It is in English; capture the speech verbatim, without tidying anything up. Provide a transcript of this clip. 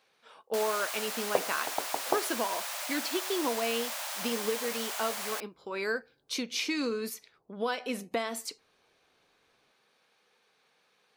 or anything like that. First of all, you're taking away the liberty of your employer to choose what is best